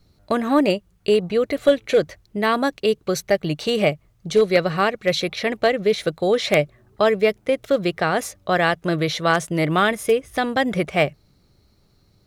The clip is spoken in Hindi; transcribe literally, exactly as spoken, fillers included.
उन्होंने 'ए ब्यूटीफुल ट्रुथ' नामक एक पुस्तक लिखी है, जो व्यवहार प्रशिक्षण पर विश्वकोश है और व्यक्तित्व विकास और आत्मविश्वास निर्माण से संबंधित है।